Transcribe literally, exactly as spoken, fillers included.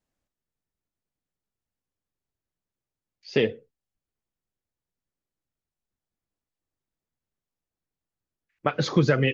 Sì. Ma scusami,